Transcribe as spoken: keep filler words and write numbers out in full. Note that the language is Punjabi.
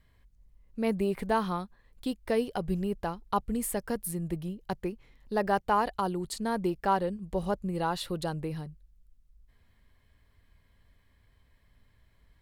ਮੈਂ ਦੇਖਦਾ ਹਾਂ ਕੀ ਕਈ ਅਭਿਨੇਤਾ ਆਪਣੀ ਸਖ਼ਤ ਜ਼ਿੰਦਗੀ ਅਤੇ ਲਗਾਤਾਰ ਆਲੋਚਨਾ ਦੇ ਕਾਰਨ ਬਹੁਤ ਨਿਰਾਸ਼ ਹੋ ਜਾਂਦੇ ਹਨ।